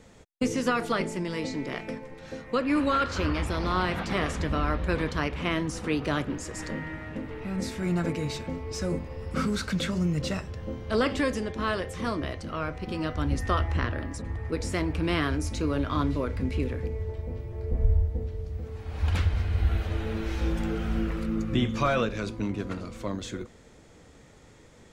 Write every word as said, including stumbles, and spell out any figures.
This is our flight simulation deck. What you're watching is a live test of our prototype hands-free guidance system. Hands-free navigation. So, who's controlling the jet? Electrodes in the pilot's helmet are picking up on his thought patterns, which send commands to an onboard computer. The pilot has been given a pharmaceutical.